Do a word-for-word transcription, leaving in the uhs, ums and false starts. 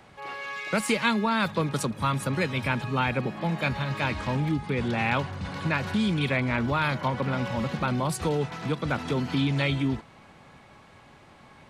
รัสเซียอ้างว่าตนประสบความสำเร็จในการทำลายระบบป้องกันทางอากาศของยูเครนแล้วขณะที่มีรายงานว่ากองกำลังของรัฐบาลมอสโกยกระดับโจมตีในยู